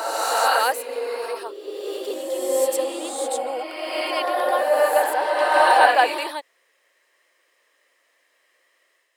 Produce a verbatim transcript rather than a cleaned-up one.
ਵਿਸ਼ਵਾਸ ਨਹੀਂ ਹੋ ਰਿਹਾ ਕਿ ਜਦ ਵੀ ਕੁਝ ਲੋਕ ਕ੍ਰੈਡਿਟ ਕਾਰਡ ਤੋਂ ਕਰਜ਼ਾ ਇਕੱਠਾ ਕਰਦੇ ਹਨ